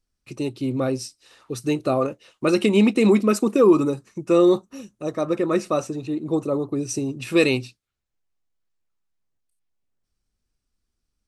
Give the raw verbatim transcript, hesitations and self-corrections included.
que tem aqui mais ocidental, né? Mas aqui anime tem muito mais conteúdo, né? Então acaba que é mais fácil a gente encontrar alguma coisa assim diferente.